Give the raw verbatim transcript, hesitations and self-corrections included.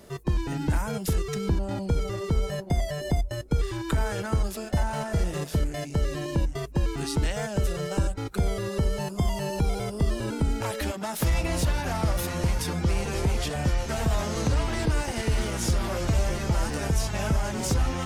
and I don't fit the mold. Crying over ivory was never my goal. I cut my fingers right off and it took me to reach out. Now I'm alone in my head, so I let in my thoughts. And I need someone